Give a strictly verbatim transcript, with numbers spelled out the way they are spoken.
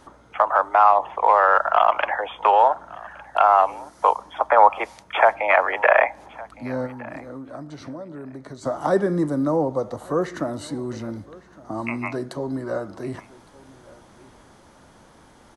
from her mouth or um, in her stool. Um, but something we'll keep checking every day. Checking yeah, every day. yeah, I'm just wondering because I didn't even know about the first transfusion. Um, mm-hmm. They told me that they